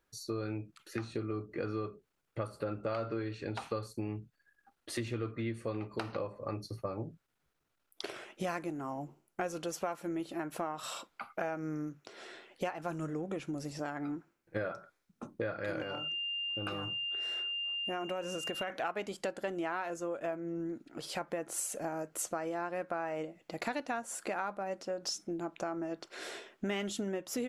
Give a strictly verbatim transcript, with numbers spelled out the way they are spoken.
so in Psychologie, also hast du dann dadurch entschlossen, Psychologie von Grund auf anzufangen? Ja, genau. Also das war für mich einfach, ähm, ja, einfach nur logisch, muss ich sagen. Ja, ja, ja, ja, Genau. genau. Ja. Ja, und du hattest es gefragt, arbeite ich da drin? Ja, also ähm, ich habe jetzt äh, zwei Jahre bei der Caritas gearbeitet und habe da mit Menschen mit psy